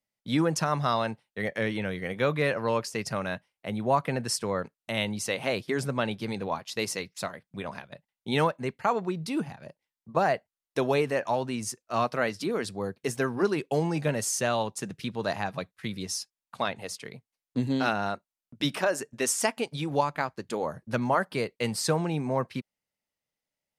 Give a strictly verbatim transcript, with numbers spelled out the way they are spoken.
You and Tom Holland, you're, uh, you know, you're going to go get a Rolex Daytona, and you walk into the store and you say, hey, here's the money. Give me the watch. They say, sorry, we don't have it. You know what? They probably do have it. But the way that all these authorized dealers work is they're really only going to sell to the people that have like previous client history. Mm-hmm. Uh, because the second you walk out the door, the market and so many more people